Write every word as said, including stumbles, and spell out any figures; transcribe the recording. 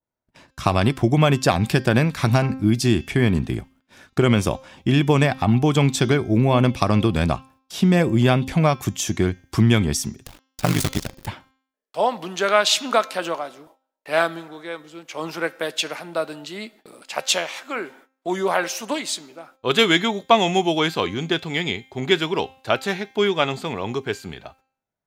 가만히 보고만 있지 않겠다는 강한 의지 표현인데요. 그러면서 일본의 안보 정책을 옹호하는 발언도 내놔 힘에 의한 평화 구축을 분명히 했습니다. 장규석 기자입니다. 더 문제가 심각해져가지고 대한민국에 무슨 전술핵 배치를 한다든지 자체 핵을 보유할 수도 있습니다. 어제 외교국방 업무보고에서 윤 대통령이 공개적으로 자체 핵 보유 가능성을 언급했습니다.